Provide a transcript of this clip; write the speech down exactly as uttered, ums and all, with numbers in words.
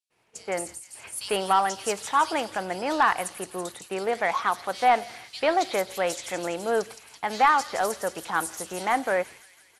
Seeing volunteers traveling from Manila and Cebu to deliver help for them, villagers were extremely moved and vowed to also become Tzu Chi members.